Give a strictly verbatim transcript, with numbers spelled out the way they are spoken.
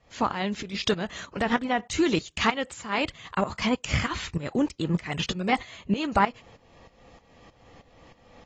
vor allem für die Stimme. Und dann haben die natürlich keine Zeit, aber auch keine Kraft mehr und eben keine Stimme mehr, nebenbei